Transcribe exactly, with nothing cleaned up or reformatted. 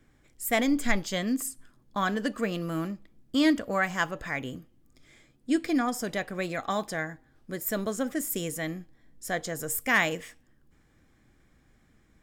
set intentions, honor the green moon, and or have a party. You can also decorate your altar with symbols of the season, such as a scythe,